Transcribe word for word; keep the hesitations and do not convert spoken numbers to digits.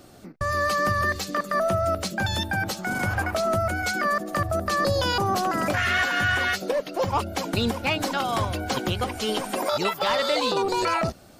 Nintendo! You gotta believe.